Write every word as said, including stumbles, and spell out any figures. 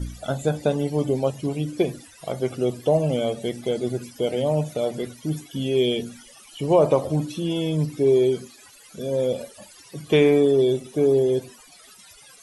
un certain niveau de maturité, avec le temps et avec euh, des expériences, avec tout ce qui est, tu vois, ta routine, tes, euh, tes, tes,